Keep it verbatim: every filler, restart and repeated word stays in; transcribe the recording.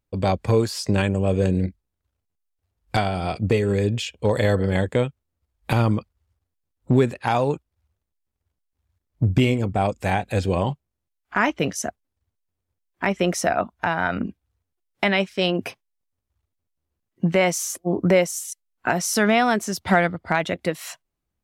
about post nine eleven uh, Bay Ridge or Arab America, um, without being about that as well? I think so. I think so. Um, and I think this, this uh, surveillance is part of a project of